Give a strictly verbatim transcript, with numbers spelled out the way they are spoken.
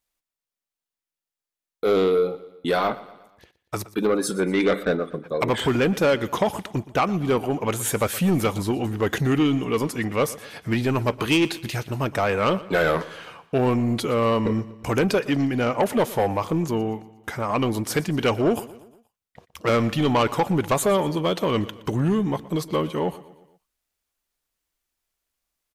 Äh, ja. Also, ich bin aber nicht so der Mega-Fan davon, glaube ich. Aber Polenta gekocht und dann wiederum, aber das ist ja bei vielen Sachen so, irgendwie bei Knödeln oder sonst irgendwas, wenn die dann nochmal brät, wird die halt nochmal geiler. Ja, ja. Und ähm, Polenta eben in der Auflaufform machen, so, keine Ahnung, so einen Zentimeter hoch, ähm, die normal kochen mit Wasser und so weiter, oder mit Brühe macht man das, glaube ich, auch.